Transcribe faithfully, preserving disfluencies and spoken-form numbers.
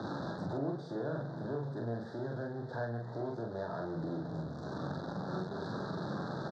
Gotje wird in den Ferien keine Kurse mehr anbieten.